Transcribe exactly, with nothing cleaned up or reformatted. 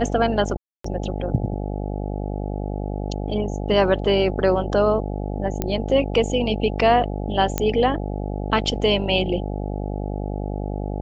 estaba en las opciones Metropro. Este, a ver, te pregunto la siguiente. ¿Qué significa la sigla H T M L?